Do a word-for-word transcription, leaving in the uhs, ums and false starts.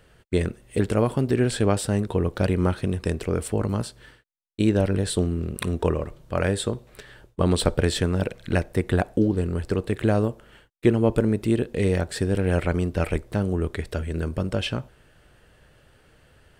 Bien, el trabajo anterior se basa en colocar imágenes dentro de formas y darles un, un color. Para eso vamos a presionar la tecla U de nuestro teclado, que nos va a permitir eh, acceder a la herramienta rectángulo que está viendo en pantalla.